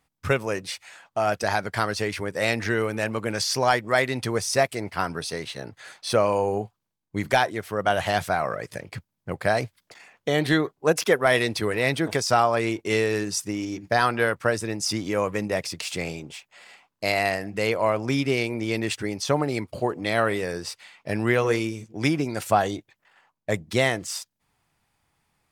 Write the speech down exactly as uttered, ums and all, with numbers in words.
privilege uh, to have a conversation with Andrew, and then we're going to slide right into a second conversation. So we've got you for about a half hour, I think. Okay. Andrew, let's get right into it. Andrew Casale is the founder, president, C E O of Index Exchange, and they are leading the industry in so many important areas and really leading the fight against